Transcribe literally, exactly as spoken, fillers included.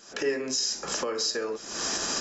Pins for sale.